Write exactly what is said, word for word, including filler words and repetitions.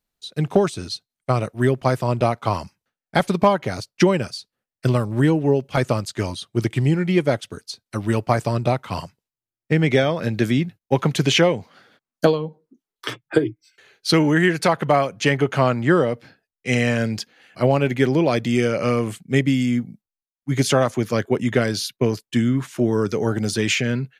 and courses found at real python dot com. After the podcast, join us and learn real-world Python skills with a community of experts at real python dot com. Hey, Miguel and David, welcome to the show. Hello. Hey. So we're here to talk about DjangoCon Europe, and I wanted to get a little idea of maybe we could start off with like what you guys both do for the organization